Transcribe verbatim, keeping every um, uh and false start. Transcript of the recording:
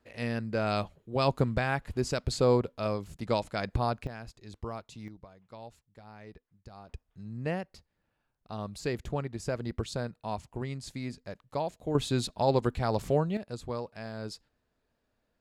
and uh, welcome back. This episode of the Golf Guide Podcast is brought to you by golf guide dot net. Um, save twenty to seventy percent off greens fees at golf courses all over California, as well as